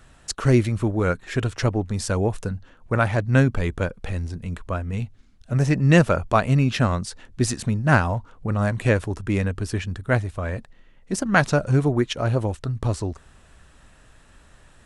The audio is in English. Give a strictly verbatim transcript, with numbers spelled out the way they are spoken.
Its craving for work should have troubled me so often when I had no paper, pens and ink by me, and that it never, by any chance, visits me now when I am careful to be in a position to gratify it, is a matter over which I have often puzzled.